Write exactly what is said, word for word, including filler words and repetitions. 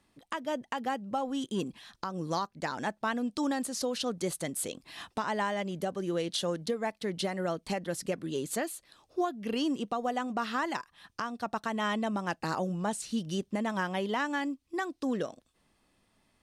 agad-agad bawiin ang lockdown at panuntunan sa social distancing. Paalala ni W H O Director General Tedros Ghebreyesus, huwag rin ipawalang bahala ang kapakanan ng mga taong mas higit na nangangailangan ng tulong.